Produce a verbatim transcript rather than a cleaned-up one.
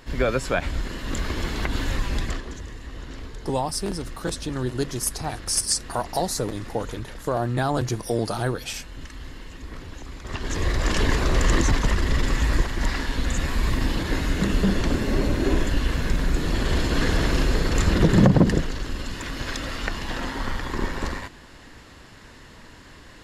to go this way. Glosses of Christian religious texts are also important for our knowledge of Old Irish.